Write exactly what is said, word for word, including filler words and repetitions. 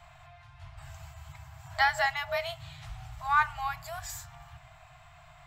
Does anybody want more juice?